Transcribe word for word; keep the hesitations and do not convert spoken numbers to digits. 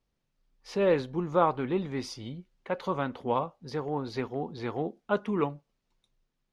seize boulevard de l'Helvétie, quatre-vingt-trois, zéro zéro zéro à Toulon